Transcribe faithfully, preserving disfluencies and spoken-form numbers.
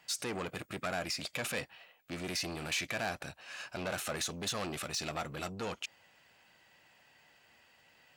stevole per prepararsi il caffè, beversi una scicarata, andare a fare i suoi bisogni, farsi la barba e la doccia.